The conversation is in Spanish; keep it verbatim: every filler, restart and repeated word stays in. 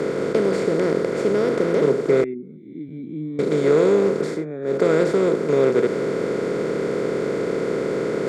emocional, ¿sí me va a entender? Ok, y, y, y yo si me meto a eso me volveré